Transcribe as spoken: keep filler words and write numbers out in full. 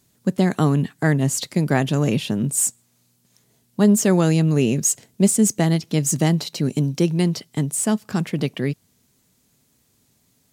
with their own earnest congratulations. When Sir William leaves, Missus Bennet gives vent to indignant and self-contradictory